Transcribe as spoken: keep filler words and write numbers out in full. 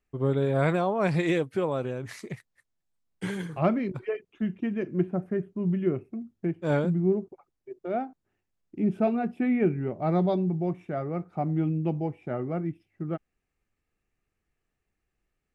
Böyle yani ama yapıyorlar yani. Abi bir de Türkiye'de mesela Facebook biliyorsun. Facebook'ta Evet. bir grup var mesela. İnsanlar şey yazıyor. Arabamda boş yer var. Kamyonumda boş yer var. İşte şurada